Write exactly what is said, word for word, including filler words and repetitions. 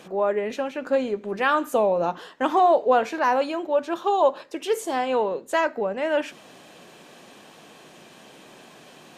国人生是可以不这样走的。然后我是来到英国之后，就之前有在国内的时候